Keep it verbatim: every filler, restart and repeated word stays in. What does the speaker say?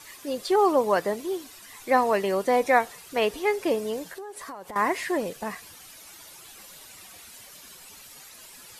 你救了我的命，让我留在这儿，每天给您割草打水吧。